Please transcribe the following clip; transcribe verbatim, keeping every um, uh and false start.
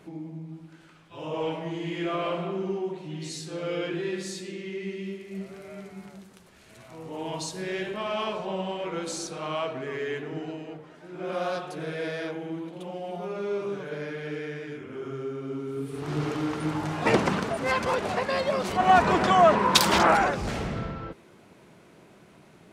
Parmi l'amour qui se dessine, en séparant le sable et l'eau, la terre où tomberait le feu.